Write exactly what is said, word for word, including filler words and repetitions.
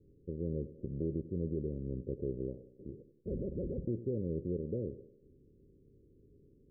Значит, будучи наделенным такой властью, ученые утверждают,